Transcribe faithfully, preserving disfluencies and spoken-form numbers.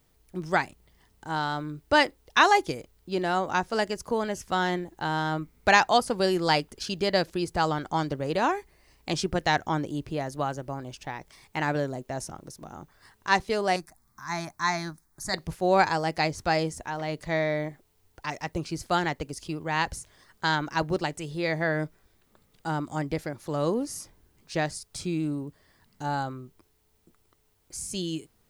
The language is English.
Right. Um, but I like it. You know, I feel like it's cool and it's fun. Um, but I also really liked, she did a freestyle on On the Radar, and she put that on the E P as well as a bonus track. And I really like that song as well. I feel like I, I've said before, I like Ice Spice. I like her. I, I think she's fun. I think it's cute raps. Um, I would like to hear her um, on different flows just to um, see